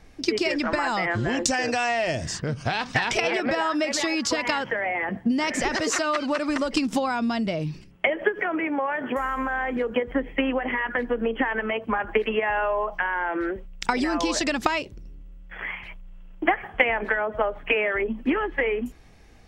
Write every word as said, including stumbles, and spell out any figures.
You Can You Bell. Wu-Tang ass. Can You Bell. Make sure you check out next episode. What are we looking for on Monday? It's just going to be more drama. You'll get to see what happens with me trying to make my video. Um, are you, you know, and Keisha going to fight? That damn girl's so scary. You'll see.